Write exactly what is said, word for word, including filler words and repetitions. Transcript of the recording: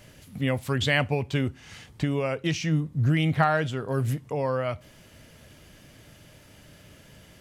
you know, for example, to to uh, issue green cards or or, or uh,